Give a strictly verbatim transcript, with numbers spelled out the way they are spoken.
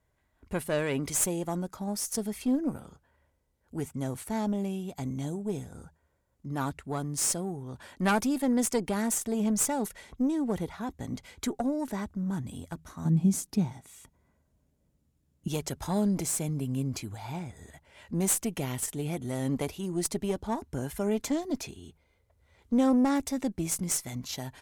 preferring to save on the costs of a funeral. With no family and no will, not one soul, not even Mister Ghastly himself, knew what had happened to all that money upon his death. Yet upon descending into hell, Mister Ghastly had learned that he was to be a pauper for eternity. No matter the business venture